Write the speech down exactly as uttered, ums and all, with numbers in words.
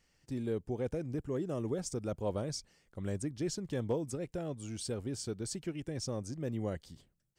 Il pourrait être déployé dans l'ouest de la province, comme l'indique Jason Campbell, directeur du service de sécurité incendie de Maniwaki.